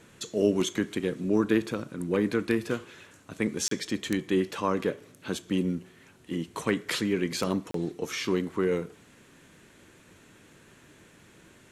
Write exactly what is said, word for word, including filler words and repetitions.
It's always good to get more data and wider data. I think the sixty-two day target has been a quite clear example of showing where